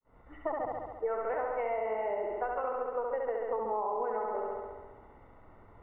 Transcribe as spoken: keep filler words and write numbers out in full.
Yo creo que tanto los escoceses como, bueno, pues